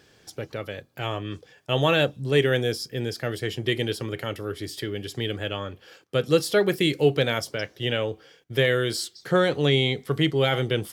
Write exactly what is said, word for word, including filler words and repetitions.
aspect of it. Um, I want to later in this in this conversation dig into some of the controversies too and just meet them head on. But let's start with the open aspect. You know, there's currently, for people who haven't been